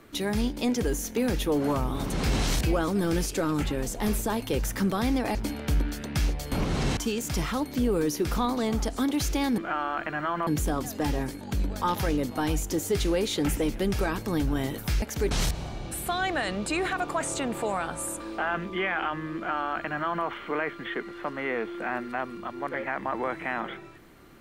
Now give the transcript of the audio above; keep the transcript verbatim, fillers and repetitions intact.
Journey into the spiritual world. Well-known astrologers and psychics combine their expertise to help viewers who call in to understand uh, themselves better, offering advice to situations they've been grappling with. Expert Simon, do you have a question for us? Um, yeah, I'm uh, in an on-off relationship for some years, and um, I'm wondering how it might work out.